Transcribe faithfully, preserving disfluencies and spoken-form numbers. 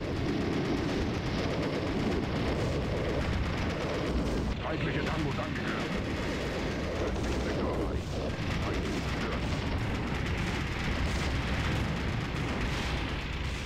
Feindliches Anmut angehört. Östlich Sektor erreicht. Feindlich gehört.